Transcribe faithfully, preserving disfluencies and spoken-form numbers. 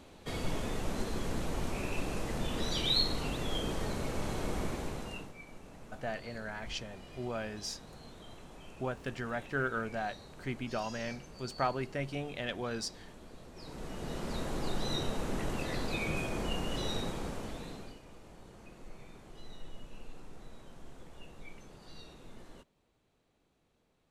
That interaction was what the director or that creepy doll man was probably thinking, and it was